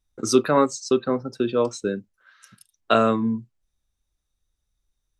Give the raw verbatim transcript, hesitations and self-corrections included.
So kann man es so kann man's natürlich auch sehen. Ähm,